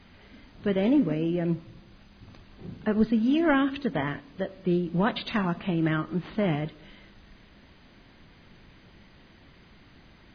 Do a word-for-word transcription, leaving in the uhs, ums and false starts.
But anyway, um, it was a year after that that the Watchtower came out and said,